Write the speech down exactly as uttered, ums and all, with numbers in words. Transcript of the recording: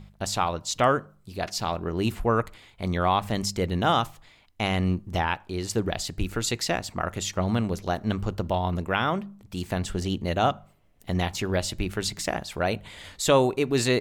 a solid start, you got solid relief work, and your offense did enough, and that is the recipe for success. Marcus Stroman was letting them put the ball on the ground, the defense was eating it up, and that's your recipe for success, right? So it was a